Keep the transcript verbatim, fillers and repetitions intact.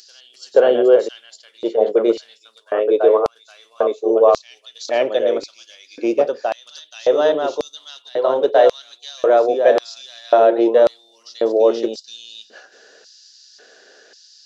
इसी तरह यूएस की कॉम्पिटिशन आएंगे कि वहाँ इशू हुआ स्टैंड करने में, ठीक है। ताइवान में आपको बताऊं कि ताइवान वो पहले वॉरशिप